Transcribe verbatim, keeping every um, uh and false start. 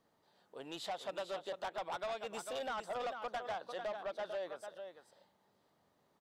ওই নিশা সওদাগরকে টাকা ভাগাভাগি দিছিলেন না আঠারো লক্ষ টাকা, সেটা প্রকাশ হয়ে গেছে।